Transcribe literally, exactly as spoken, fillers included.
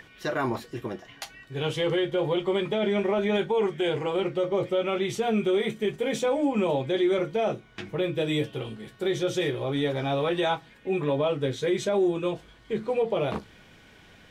cerramos el comentario. Gracias, Beto. Fue el comentario en Radio Deportes. Roberto Acosta analizando este tres a uno de Libertad frente a Die Strongest. tres a cero había ganado allá, un global de seis a uno. Es como para